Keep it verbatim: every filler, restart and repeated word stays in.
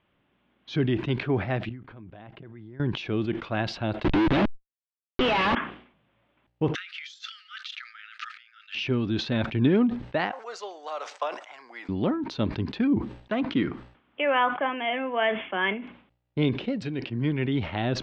So do you think he'll have you come back every year and show the class how to do that? Yeah. Well, thank you so much, Joanna, for being on the show this afternoon. That was a lot of fun, and we learned something, too. Thank you. You're welcome. It was fun. And Kids in the Community has